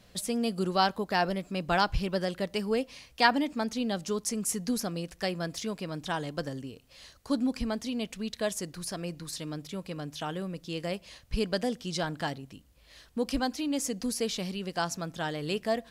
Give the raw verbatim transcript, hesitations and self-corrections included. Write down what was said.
सिंह ने गुरुवार को कैबिनेट में बड़ा फेरबदल करते हुए कैबिनेट मंत्री नवजोत सिंह सिद्धू समेत कई मंत्रियों के मंत्रालय बदल दिए। खुद मुख्यमंत्री ने ट्वीट कर सिद्धू समेत दूसरे मंत्रियों के मंत्रालयों में किए गए फेरबदल की जानकारी दी। मुख्यमंत्री ने सिद्धू से शहरी विकास मंत्रालय लेकर